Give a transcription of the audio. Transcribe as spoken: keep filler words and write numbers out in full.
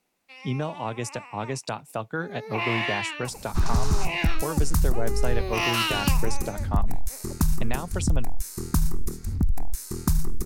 Email August at august dot felker at ogilvy dash brisk dot com or visit their website at ogilvy dash brisk dot com. And now for some...